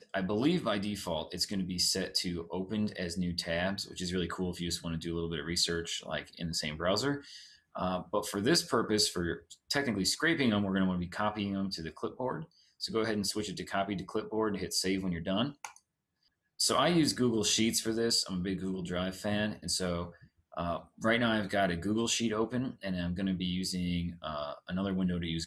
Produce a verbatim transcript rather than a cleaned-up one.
I believe by default, it's going to be set to opened as new tabs, which is really cool if you just want to do a little bit of research like in the same browser. Uh, but for this purpose, for technically scraping them, we're going to want to be copying them to the clipboard. So go ahead and switch it to copy to clipboard and hit save when you're done. So I use Google Sheets for this. I'm a big Google Drive fan. And so uh, right now I've got a Google Sheet open, and I'm going to be using uh, another window to use